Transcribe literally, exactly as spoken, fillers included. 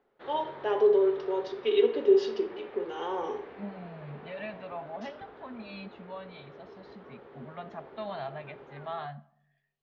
'어 나도 널 도와줄게.' 이렇게 될 수도 있겠구나. 음 예를 들어 뭐 핸드폰이 주머니에 있었을 수도 있고 물론 작동은 안 하겠지만